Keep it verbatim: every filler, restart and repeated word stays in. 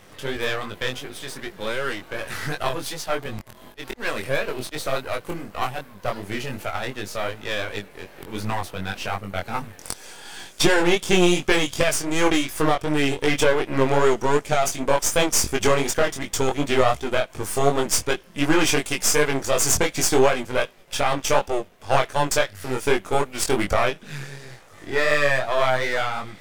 two there on the bench. It was just a bit blurry, but I was just hoping it didn't really hurt. It was just I, I couldn't. I had double vision for ages, so yeah, it, it, it was nice when that sharpened back up. Jeremy Kingy, Benny Casanildi from up in the E J Whitten Memorial Broadcasting Box. Thanks for joining us. Great to be talking to you after that performance, but you really should have kicked seven because I suspect you're still waiting for that charm chop or high contact from the third quarter to still be paid. Yeah, I um,